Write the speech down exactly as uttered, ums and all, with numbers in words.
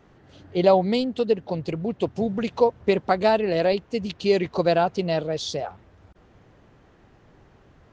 e l'aumento del contributo pubblico per pagare le rette di chi è ricoverato in R S A.